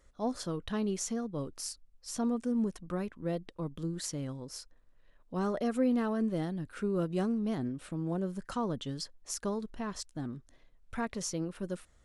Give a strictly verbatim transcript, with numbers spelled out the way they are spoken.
Also tiny sailboats, some of them with bright red or blue sails, while every now and then a crew of young men from one of the colleges sculled past them, practicing for the